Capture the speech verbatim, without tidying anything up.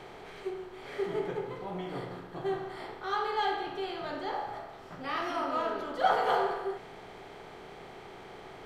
अमिलो अमिलो के के भन्छ नानो गर्छु